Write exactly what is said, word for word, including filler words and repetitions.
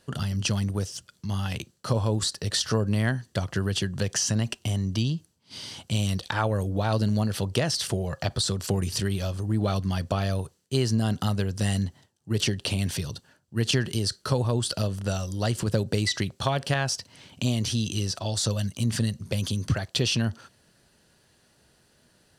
I am joined with my co-host extraordinaire, Doctor Richard Viksinic, N D, and our wild and wonderful guest for episode forty-three of Rewild My Bio is none other than Richard Canfield. Richard is co-host of the Life Without Bay Street podcast, and he is also an infinite banking practitioner.